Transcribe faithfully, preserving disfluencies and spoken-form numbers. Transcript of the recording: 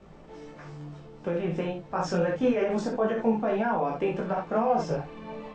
Então ele vem passando aqui e aí você pode acompanhar, ó, dentro da prosa